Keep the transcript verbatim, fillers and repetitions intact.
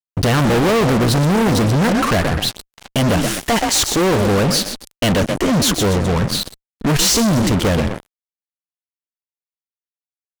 Down below there was a noise of nutcrackers, and a fat squirrel voice and a thin squirrel voice were singing together.